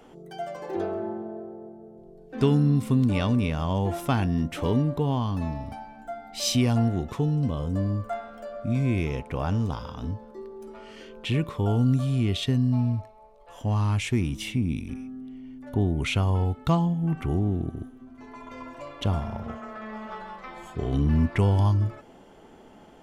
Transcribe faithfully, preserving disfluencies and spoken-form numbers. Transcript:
东风袅袅泛崇光，香雾空蒙月转朗。只恐夜深花睡去，故烧高烛照红妆。